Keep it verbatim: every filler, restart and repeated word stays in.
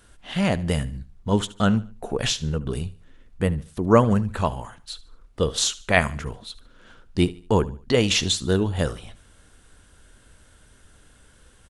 had then most unquestionably been throwing cards. The scoundrels! The audacious little hellion!